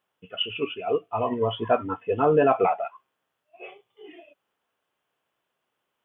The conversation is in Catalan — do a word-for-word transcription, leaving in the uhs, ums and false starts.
Comunicació Social a la Universitat Nacional de La Plata.